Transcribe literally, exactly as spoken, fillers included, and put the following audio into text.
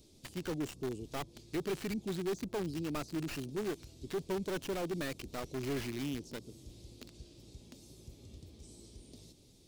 fica gostoso, tá? Eu prefiro inclusive esse pãozinho macio do cheeseburger do que o pão tradicional do Mac, tá? Com gergelim, etcétera.